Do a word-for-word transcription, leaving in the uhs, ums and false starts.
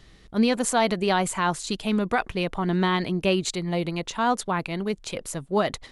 On the other side of the ice house, she came abruptly upon a man engaged in loading a child's wagon with chips of wood.